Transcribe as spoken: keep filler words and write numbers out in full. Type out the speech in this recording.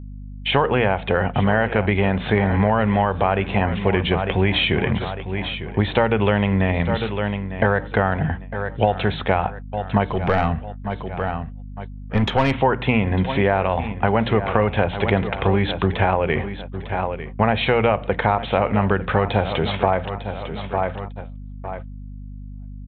Shortly after, America began seeing more and more body cam footage of police shootings. We started learning names: Eric Garner, Walter Scott, Michael Brown. Michael Brown. In twenty fourteen, in Seattle, I went to a protest against police brutality. When I showed up, the cops outnumbered protesters five.